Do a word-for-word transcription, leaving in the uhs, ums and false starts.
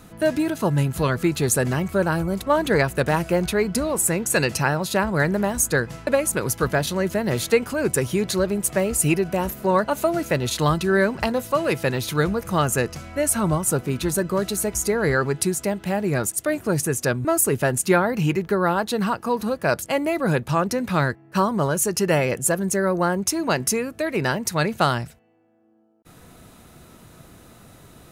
The beautiful main floor features a nine-foot island, laundry off the back entry, dual sinks, and a tile shower in the master. The basement was professionally finished, includes a huge living space, heated bath floor, a fully finished laundry room, and a fully finished room with closet. This home also features a gorgeous exterior with two stamp patios, sprinkler system, mostly fenced yard, heated garage, and hot-cold hookups, and neighborhood pond and park. Call Melissa today at seven zero one, two one two, three nine two five.